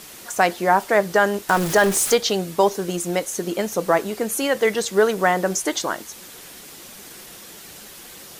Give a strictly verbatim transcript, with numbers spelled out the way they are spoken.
side here, after I've done um, done stitching both of these mitts to the insole bright, you can see that they're just really random stitch lines.